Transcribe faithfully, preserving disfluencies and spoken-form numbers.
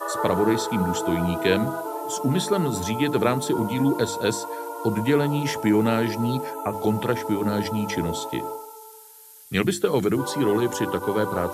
zpravodajským důstojníkem s úmyslem zřídit v rámci oddílu S S oddělení špionážní a kontrašpionážní činnosti. Měl byste o vedoucí roli při takové práci